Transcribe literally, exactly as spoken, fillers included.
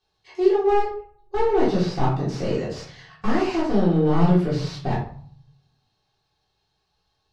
You know what? Why don't I just stop and say this? I have a lot of respect